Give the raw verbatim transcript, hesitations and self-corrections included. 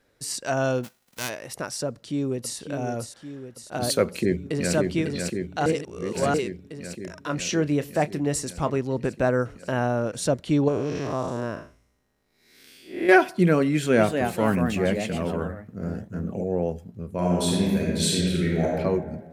Uh, uh, it's not sub Q. It's uh, uh, sub Q. Is it yeah, sub Q? Is it, uh, it, well, it, it, it, I'm sure the effectiveness is probably a little bit better. Uh, sub Q. Uh, yeah, you know, usually, usually I prefer an injection, injection over uh, an oral of almost anything. It just seems to be more potent.